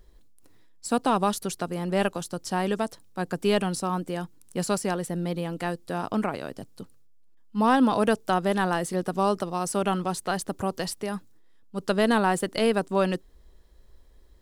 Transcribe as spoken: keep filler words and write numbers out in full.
Sotaa vastustavien verkostot säilyvät, vaikka tiedon saantia ja sosiaalisen median käyttöä on rajoitettu. Maailma odottaa venäläisiltä valtavaa sodan vastaista protestia, mutta venäläiset eivät voi nyt